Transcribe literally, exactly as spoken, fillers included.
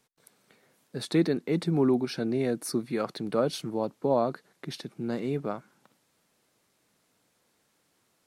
Es steht in etymologischer Nähe zu wie auch dem deutschen Wort Borg, geschnittener Eber.